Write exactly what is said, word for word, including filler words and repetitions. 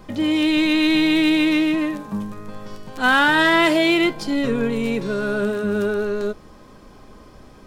Dear, I hated to leave her.